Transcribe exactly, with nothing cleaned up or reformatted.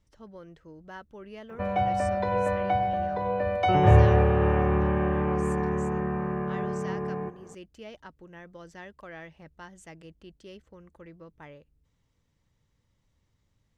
বন্ধু বা পৰিয়ালৰ সদস্যক বিচাৰি উলিয়াওক যাৰ ওপৰত আপোনাৰ বিশ্বাস আছে আৰু যাক আপুনি যেতিয়াই আপোনাৰ বজাৰ কৰাৰ হেঁপাহ জাগে তেতিয়াই ফোন কৰিব পাৰে।